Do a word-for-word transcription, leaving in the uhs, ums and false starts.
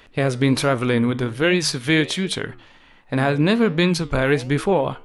He has been traveling with a very severe tutor and has never been to Paris before.